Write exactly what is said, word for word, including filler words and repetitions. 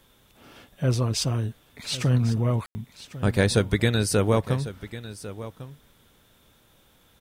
as I say, extremely welcome. Okay, so beginners are welcome. Okay, so beginners are welcome.